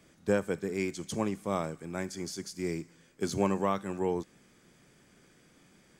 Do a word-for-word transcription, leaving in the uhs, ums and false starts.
Death at the age of twenty-five in nineteen sixty-eight is one of rock and roll's